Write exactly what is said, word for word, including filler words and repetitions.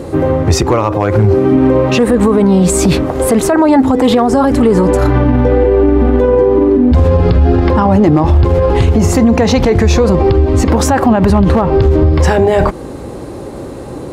Mais c'est quoi le rapport avec nous? Je veux que vous veniez ici. C'est le seul moyen de protéger Anzor et tous les autres. Arwen est mort. Il essaie de nous cacher quelque chose. C'est pour ça qu'on a besoin de toi. Ça a amené à quoi?